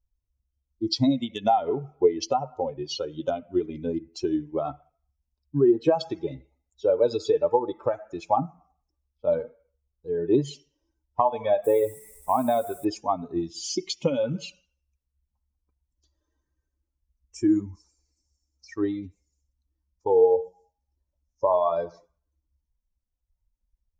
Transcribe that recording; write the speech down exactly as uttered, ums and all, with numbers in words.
it's handy to know where your start point is so you don't really need to uh, readjust again. So as I said, I've already cracked this one. So there it is. Holding that there, I know that this one is six turns. Two, three, four, five,